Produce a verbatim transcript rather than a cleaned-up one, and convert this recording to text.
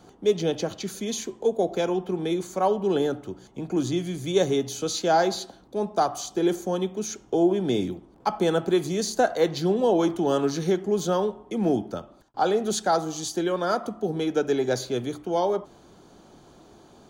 mediante artifício ou qualquer outro meio fraudulento, inclusive via redes sociais, contatos telefônicos ou e-mail. A pena prevista é de um a oito anos de reclusão e multa. Além dos casos de estelionato, por meio da delegacia virtual, é